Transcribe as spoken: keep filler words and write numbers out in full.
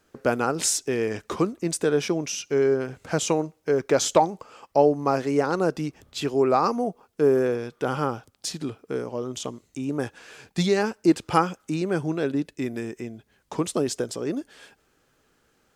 Bernals øh, kundinstallationsperson øh, Gaston og Mariana Di Girolamo, øh, der har titelrollen øh, som Emma. De er et par. Emma, hun er lidt en, en kunstnerisk danserinde,